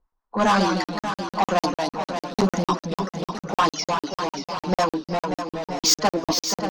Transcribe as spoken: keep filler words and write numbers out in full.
gwraig, oren, diwrnod, gwaith, mewn, mewn, mewn,